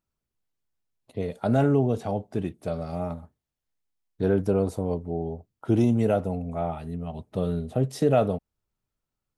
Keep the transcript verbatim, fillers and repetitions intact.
이렇게 아날로그 작업들 있잖아. 예를 들어서 뭐 그림이라던가 아니면 어떤 설치라던가